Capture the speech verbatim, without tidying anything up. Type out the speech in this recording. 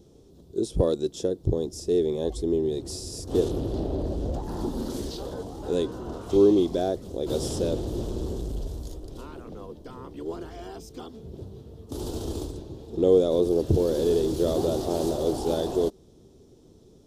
This part, the checkpoint saving, actually made me like skip. It, like threw me back like a step. I don't know, Dom. You want to ask him? No, that wasn't a poor editing job that time. That was the actual.